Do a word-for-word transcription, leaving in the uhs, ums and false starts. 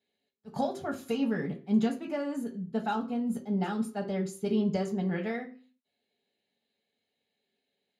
The Colts were favored, and just because the Falcons announced that they're sitting Desmond Ridder,